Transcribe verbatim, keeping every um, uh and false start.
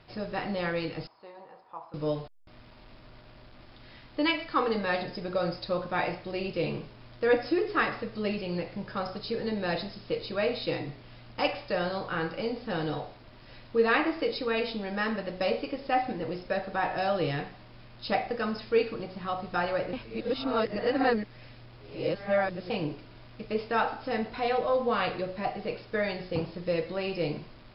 to a veterinarian as soon as possible. The next common emergency we're going to talk about is bleeding. There are two types of bleeding that can constitute an emergency situation, external and internal. With either situation, remember the basic assessment that we spoke about earlier. Check the gums frequently to help evaluate the sink. If they start to turn pale or white, your pet is experiencing severe bleeding.